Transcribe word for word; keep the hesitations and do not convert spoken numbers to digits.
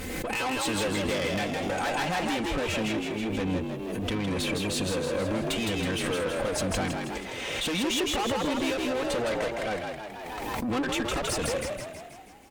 ounces every day. I, I had the impression you, you've been doing this, for this is a, a routine of yours for quite some time. So you should probably be up more to like a, a one or two cups a day.